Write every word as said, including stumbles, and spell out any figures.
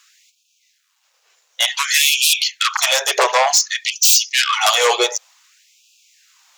Il devient jusqu'après l'indépendance invincible à la réorganisation.